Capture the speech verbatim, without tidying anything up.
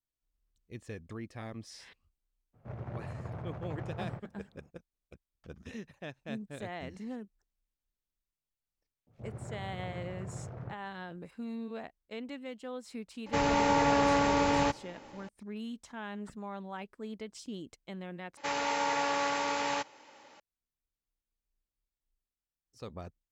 It said three times. One more time. It said, it says, um, who individuals who cheated in a relationship were three times more likely to cheat in their next. So about